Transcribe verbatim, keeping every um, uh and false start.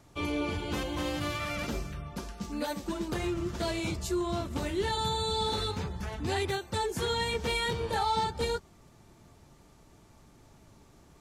Ngàn quân binh Tây Chúa vội lâm, Ngài đập tan dưới biển đỏ tiêu.